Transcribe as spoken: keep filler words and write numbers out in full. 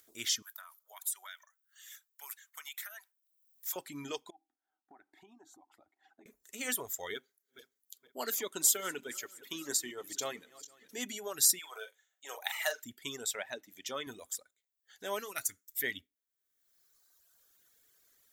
issue with that whatsoever. But when you can't fucking look up what a penis looks like, like here's one for you. What if you're concerned about your penis or your vagina? Maybe you want to see what a you know a healthy penis or a healthy vagina looks like. Now I know that's a fairly